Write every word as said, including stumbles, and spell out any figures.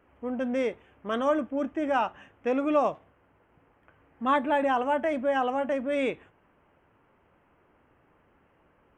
ఉంటుంది. మనోళ్ళు పూర్తిగా తెలుగులో మాట్లాడి అలవాటైపోయి అలవాటైపోయి